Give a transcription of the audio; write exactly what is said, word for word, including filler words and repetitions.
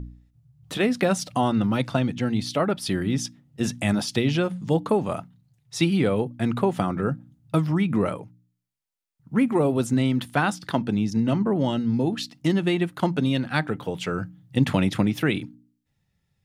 Today's guest on the My Climate Journey Startup Series is Anastasia Volkova, C E O and co-founder of Regrow. Regrow was named Fast Company's number one most innovative company in agriculture in twenty twenty-three.